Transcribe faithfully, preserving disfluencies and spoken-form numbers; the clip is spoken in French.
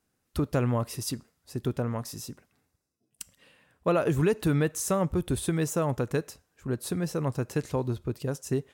totalement accessible. C'est totalement accessible. Voilà, je voulais te mettre ça un peu, te semer ça dans ta tête. Je voulais te semer ça dans ta tête lors de ce podcast. C'est